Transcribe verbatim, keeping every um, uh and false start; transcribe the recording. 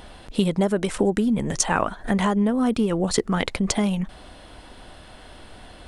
He had never before been in the tower, and had no idea what it might contain.